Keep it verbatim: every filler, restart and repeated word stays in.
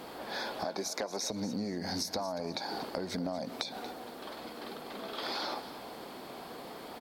I discover something new has died overnight.